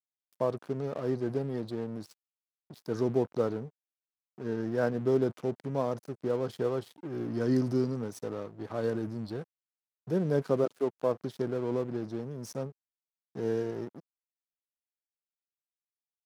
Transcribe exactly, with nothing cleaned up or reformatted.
farkını ayırt edemeyeceğimiz işte robotların e, yani böyle topluma artık yavaş yavaş e, yayıldığını mesela bir hayal edince, değil mi? Ne kadar çok farklı şeyler olabileceğini insan e,